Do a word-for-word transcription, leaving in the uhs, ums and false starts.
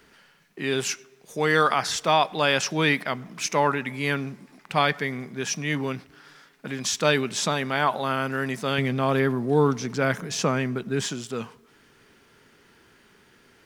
is where I stopped last week. I started again typing this new one. I didn't stay with the same outline or anything, and not every word's exactly the same, but this is the